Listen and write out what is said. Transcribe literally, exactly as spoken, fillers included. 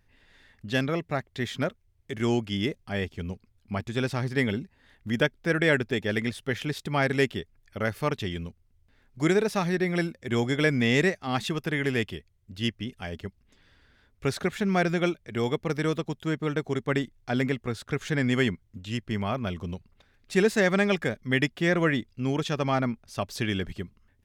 General practitioner രോഗിയെ അയക്കുന്നു. മറ്റു ചില സാഹചര്യങ്ങളിൽ വിദഗ്ധരുടെ അടുത്തേക്ക് അല്ലെങ്കിൽ സ്പെഷ്യലിസ്റ്റുമാരിലേക്ക് റെഫർ ചെയ്യുന്നു. ഗുരുതര സാഹചര്യങ്ങളിൽ രോഗികളെ നേരെ ആശുപത്രികളിലേക്ക് ജി പി അയക്കും. പ്രിസ്ക്രിപ്ഷൻ മരുന്നുകൾ, രോഗപ്രതിരോധ കുത്തിവയ്പ്പുകളുടെ കുറിപ്പടി അല്ലെങ്കിൽ പ്രിസ്ക്രിപ്ഷൻ എന്നിവയും ജി പിമാർ നൽകുന്നു. ചില സേവനങ്ങൾക്ക് മെഡിക്കെയർ വഴി നൂറ് ശതമാനം സബ്സിഡി ലഭിക്കും.